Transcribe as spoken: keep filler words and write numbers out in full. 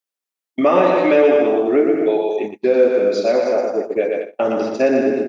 Mike Melville grew up in Durban, South Africa, and attended